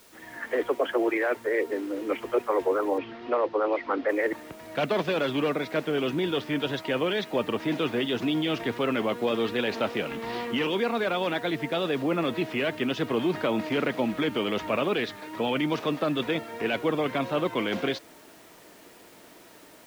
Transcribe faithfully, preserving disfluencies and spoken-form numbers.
Esto por seguridad eh, nosotros no lo podemos, no lo podemos mantener. catorce horas duró el rescate de los mil doscientos esquiadores, cuatrocientos de ellos niños que fueron evacuados de la estación. Y el gobierno de Aragón ha calificado de buena noticia que no se produzca un cierre completo de los paradores. Como venimos contándote, el acuerdo alcanzado con la empresa